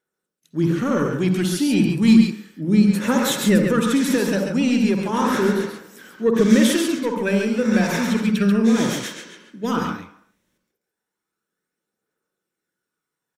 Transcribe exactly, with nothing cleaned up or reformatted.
We heard, we perceived, we, we touched him. Verse two says that we, the apostles, were commissioned to proclaim the message of eternal life. Why?